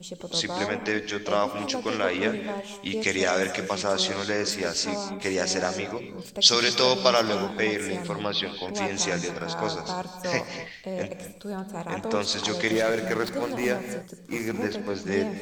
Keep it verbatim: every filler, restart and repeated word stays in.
się podobał. Simplemente yo trabajo Później mucho con la dlatego, I A ponieważ y pierwszy quería ver raz qué pasaba si uno le decía si spotkałam quería ser się amigo, w takim sobre todo systemie para luego pedirle relacjami. información Była confidencial de tam otras taka cosas. bardzo e, En- ekscytująca radość, Entonces yo ale quería też ver qué negatywne respondía emocje typu y smutek, después de gniew,